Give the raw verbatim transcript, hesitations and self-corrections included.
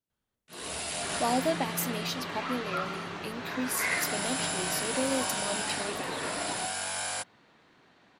While the vaccination's popularity increased exponentially, so did its monetary value.